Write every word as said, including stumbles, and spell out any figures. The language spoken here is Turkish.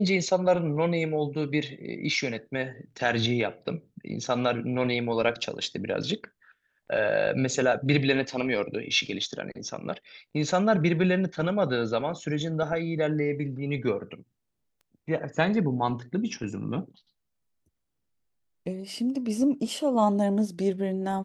İnce insanların no name olduğu bir e, iş yönetme tercihi yaptım. İnsanlar no name olarak çalıştı birazcık. Ee, mesela birbirlerini tanımıyordu işi geliştiren insanlar. İnsanlar birbirlerini tanımadığı zaman sürecin daha iyi ilerleyebildiğini gördüm. Ya, sence bu mantıklı bir çözüm mü? E, Şimdi bizim iş alanlarımız birbirinden